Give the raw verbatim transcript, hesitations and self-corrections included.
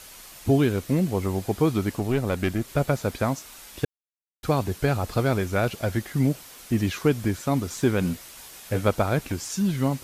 Pour y répondre, je vous propose de découvrir la B D Papa Sapiens, qui raconte l'histoire des pères à travers les âges avec humour et les chouettes dessins de Sevani. Elle va paraître le six juin